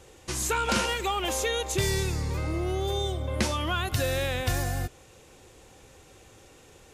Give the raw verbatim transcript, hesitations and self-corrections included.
Somebody gonna shoot you.